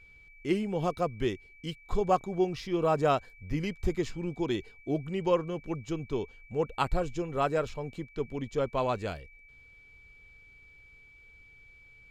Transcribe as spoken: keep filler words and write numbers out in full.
এই মহাকাব্যে ঈক্ষ্বাকুবংশীয় রাজা দিলীপ থেকে শুরু করে অগ্নিবর্ণ পর্যন্ত মোট আঠাশ জন রাজার সংক্ষিপ্ত পরিচয় পাওয়া যায়।